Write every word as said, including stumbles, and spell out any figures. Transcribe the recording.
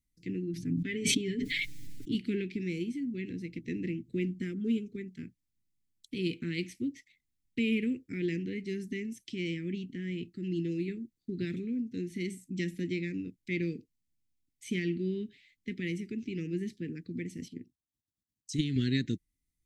que nos gustan parecidos. Y con lo que me dices, bueno, sé que tendré en cuenta, muy en cuenta eh, a Xbox, pero hablando de Just Dance, quedé ahorita de, con mi novio jugarlo, entonces ya está llegando, pero si algo te parece, continuamos después la conversación. Sí, María,